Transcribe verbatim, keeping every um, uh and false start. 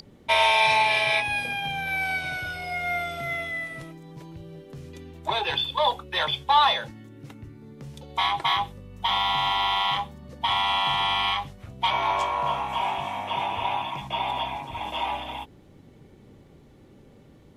Where there's smoke, there's fire.